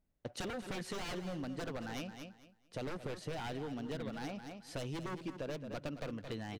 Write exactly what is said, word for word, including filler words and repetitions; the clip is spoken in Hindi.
चलो फिर से आज वो मंजर बनाएं, चलो फिर से आज वो मंजर बनाएं, शहीदों की तरह वतन पर मिट जाएं।